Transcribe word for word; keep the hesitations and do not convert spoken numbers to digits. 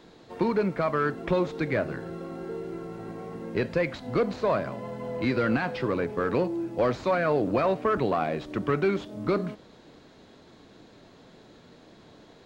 Food and cover close together. It takes good soil, either naturally fertile or soil well fertilized, to produce good